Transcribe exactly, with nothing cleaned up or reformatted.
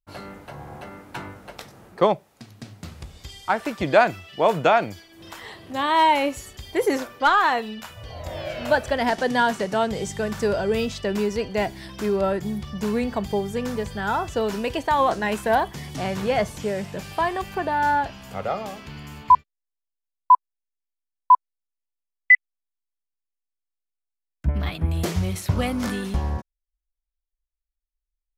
Cool. I think you're done. Well done. Nice. This is fun. What's going to happen now is that Don is going to arrange the music that we were doing, composing just now. So to make it sound a lot nicer. And yes, here's the final product. Ta-da! My name is Wendy.